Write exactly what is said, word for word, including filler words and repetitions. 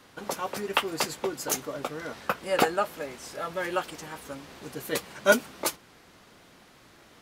How beautiful is this woods that you've got over here? Yeah, they're lovely. I'm very lucky to have them. With the thing. Um,